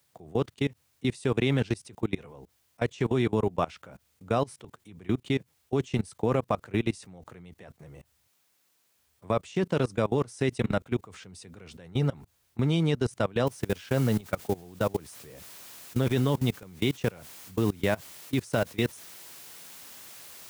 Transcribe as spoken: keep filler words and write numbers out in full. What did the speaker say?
водки и все время жестикулировал, отчего его рубашка, галстук и брюки очень скоро покрылись мокрыми пятнами. Вообще-то разговор с этим наклюкавшимся гражданином мне не доставлял совершенно никакого удовольствия, но виновником вечера был я, и в соответствии